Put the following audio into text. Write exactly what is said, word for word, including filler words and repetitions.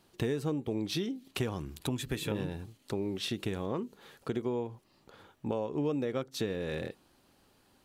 대선 동시 개헌, 동시 패션, 네, 동시 개헌, 그리고 뭐 의원 내각제